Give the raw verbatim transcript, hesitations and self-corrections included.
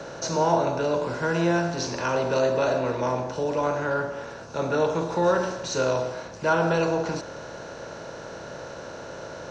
Small umbilical hernia, just an outie belly button where mom pulled on her umbilical cord. So not a medical concern.